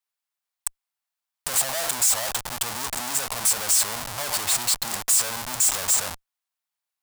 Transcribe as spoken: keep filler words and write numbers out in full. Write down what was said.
Der Verwaltungsrat kontrolliert in dieser Konstellation hauptsächlich die externen Dienstleister.